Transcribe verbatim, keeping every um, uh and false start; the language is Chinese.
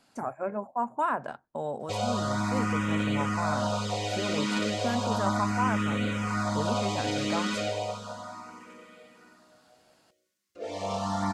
小时候是画画的，我我从五岁就开始画画了，所以我其实专注在画画上面，我一直想学钢琴。